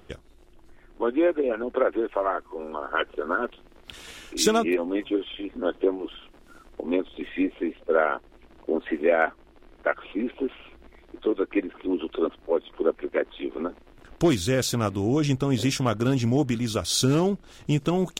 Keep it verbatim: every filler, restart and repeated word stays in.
Yeah. Bom dia, Adriano. É um prazer falar com a Rádio Senato. Senado... E realmente hoje nós temos momentos difíceis para conciliar taxistas e todos aqueles que usam o transporte por aplicativo, né? Pois é, senador. Hoje, então, existe uma grande mobilização. Então,